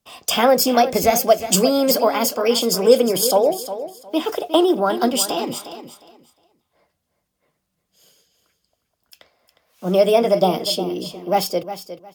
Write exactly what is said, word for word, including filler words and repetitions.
Talents you might possess, what dreams or aspirations live in your soul? I mean, how could anyone understand that? Well, near the end of the dance, she rested